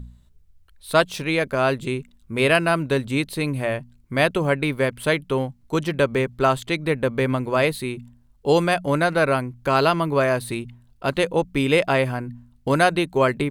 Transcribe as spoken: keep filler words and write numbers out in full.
ਸਤਿ ਸ਼੍ਰੀ ਅਕਾਲ ਜੀ, ਮੇਰਾ ਨਾਮ ਦਲਜੀਤ ਸਿੰਘ ਹੈ। ਮੈਂ ਤੁਹਾਡੀ ਵੈੱਬਸਾਈਟ ਤੋਂ ਕੁਝ ਡੱਬੇ ਪਲਾਸਟਿਕ ਦੇ ਡੱਬੇ ਮੰਗਵਾਏ ਸੀ। ਉਹ ਮੈਂ ਉਹਨਾਂ ਦਾ ਰੰਗ ਕਾਲਾ ਮੰਗਵਾਇਆ ਸੀ ਅਤੇ ਉਹ ਪੀਲੇ ਆਏ ਹਨ। ਉਹਨਾਂ ਦੀ ਕੁਆਲਿਟੀ